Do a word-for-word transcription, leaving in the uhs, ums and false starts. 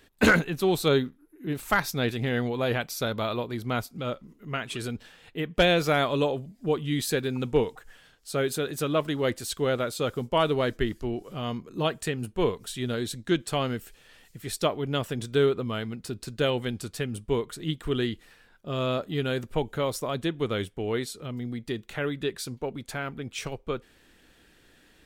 it's also fascinating hearing what they had to say about a lot of these mass, uh, matches, and it bears out a lot of what you said in the book. So it's a it's a lovely way to square that circle. And by the way, people, um, like Tim's books, you know, it's a good time if if you're stuck with nothing to do at the moment to, to delve into Tim's books. Equally, uh, you know, the podcast that I did with those boys. I mean, we did Kerry Dixon, Bobby Tambling, Chopper.